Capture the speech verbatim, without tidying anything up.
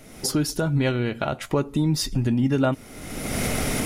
Ausrüster mehrerer Radsportteams in den Niederlanden